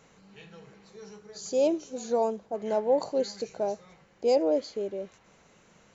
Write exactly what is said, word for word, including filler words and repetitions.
семь жен одного холостяка первая серия